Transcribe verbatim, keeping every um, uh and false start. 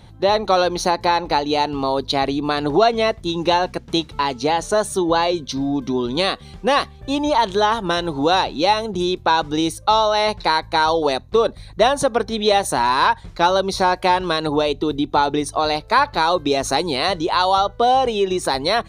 Dan kalau misalkan kalian mau cari manhwanya, tinggal ketik aja sesuai judulnya. Nah, ini adalah manhwa yang dipublish oleh Kakao Webtoon. Dan seperti biasa, kalau misalkan manhwa itu dipublish oleh Kakao, biasanya di awal perilisannya